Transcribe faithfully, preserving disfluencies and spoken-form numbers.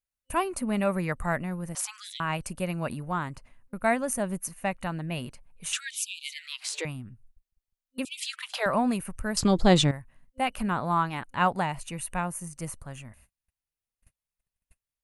Trying to win over your partner with a single eye to getting what you want, regardless of its effect on the mate, is short-sighted in the extreme. Even if you could care only for personal pleasure, that cannot long outlast your spouse's displeasure.